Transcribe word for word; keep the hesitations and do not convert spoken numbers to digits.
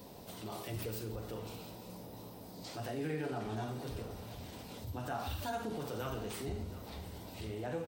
まあ、勉強すること、またいろいろな学ぶこと、また働くことなどですね、えー、やる